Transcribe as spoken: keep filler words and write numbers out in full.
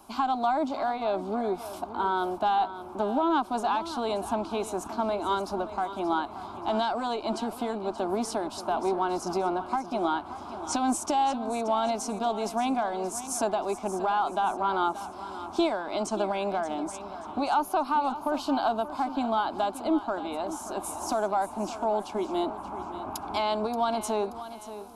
It had a large area of roof um, that the runoff was actually in some cases coming onto the parking lot, and that really interfered with the research that we wanted to do on the parking lot. So instead we wanted to build these rain gardens so that we could route that runoff here into the rain gardens. We also have a portion of the parking lot that's impervious. It's sort of our control treatment, and we wanted to